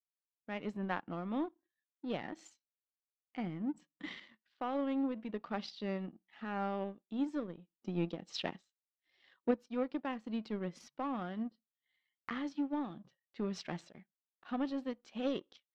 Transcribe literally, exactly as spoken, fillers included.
right? Isn't that normal? Yes. And following would be the question, how easily do you get stressed? What's your capacity to respond as you want to a stressor? How much does it take